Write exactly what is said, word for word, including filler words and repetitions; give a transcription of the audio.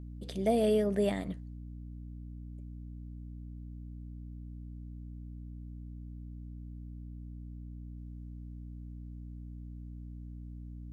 şekilde yayıldı yani.